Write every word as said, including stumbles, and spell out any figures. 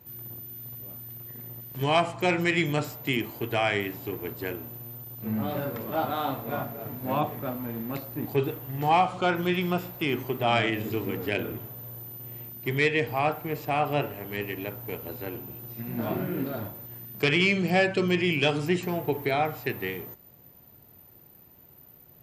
माफ कर मेरी मस्ती खुदाए ज़ुवजल, माफ कर मेरी मस्ती खुद माफ कर मेरी मस्ती खुदाए ज़ुवजल, कि मेरे हाथ में सागर है मेरे लब पे गजल। करीम है तो मेरी लग़ज़िशों को प्यार से दे,